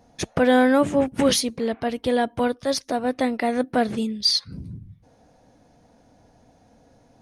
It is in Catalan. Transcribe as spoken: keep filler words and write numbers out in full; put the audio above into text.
Però no fou possible, perquè la porta estava tancada per dins.